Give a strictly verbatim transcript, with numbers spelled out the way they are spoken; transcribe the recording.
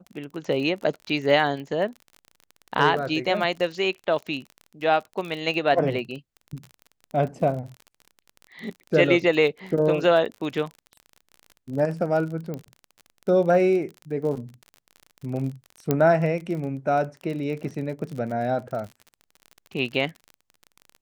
बिल्कुल सही है, पच्चीस है आंसर। सही आप बात है जीते क्या? हमारी तरफ से एक टॉफी, जो आपको मिलने के बाद अरे मिलेगी। अच्छा। चलो चलिए चलिए, तो तुम सवाल पूछो। मैं सवाल पूछूं। तो भाई देखो, मुम सुना है कि मुमताज के लिए किसी ने कुछ बनाया था। ठीक है।